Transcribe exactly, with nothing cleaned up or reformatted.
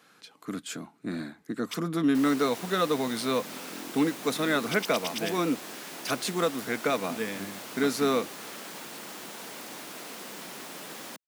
그렇죠. 예. 그러니까 쿠르드 민병대가 혹여라도 거기서 독립국가 선언이라도 할까 봐 네. 혹은 자치구라도 될까 봐. 네. 그래서